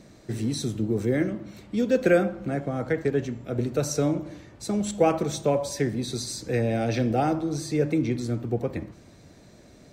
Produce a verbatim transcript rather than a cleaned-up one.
serviços do governo, e o Detran, né, com a carteira de habilitação, são os quatro top serviços é, agendados e atendidos dentro do Poupatempo.